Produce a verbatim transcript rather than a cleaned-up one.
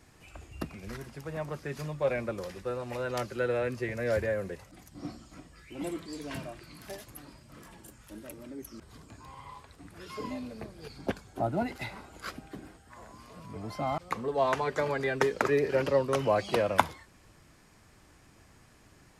ഇതിനെ കുറിച്ചിപ്പോൾ ഞാൻ പ്രത്യേകിച്ചൊന്നും പറയണ്ടല്ലോ, അതിപ്പോൾ നമ്മുടെ നാട്ടിലെല്ലാവരും ചെയ്യുന്ന കാര്യമായോണ്ടേ. അത് മതി. നമ്മൾ വാമാക്കാൻ വേണ്ടിയാണ്ട് ഒരു രണ്ട് റൗണ്ട് ബാക്കി ചെയ്യാറാണ്.